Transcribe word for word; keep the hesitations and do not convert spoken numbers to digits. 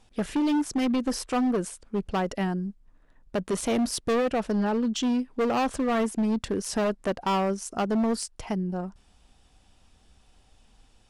"Your feelings may be the strongest," replied Anne, "but the same spirit of analogy will authorize me to assert that ours are the most tender."